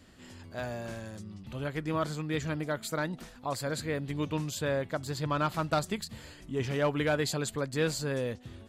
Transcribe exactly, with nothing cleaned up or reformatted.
Eh, tot i que aquest dimarts és un dia una mica estrany, el cert és que hem tingut uns eh, caps de setmana fantàstics i això ja obliga a deixar les platges eh,